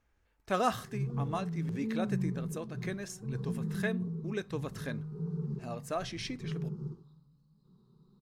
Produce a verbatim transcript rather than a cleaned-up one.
טרחתי, עמלתי והקלטתי את הרצאות הכנס לטובתכם ולטובתכן. ההרצאה השישית יש לפרק.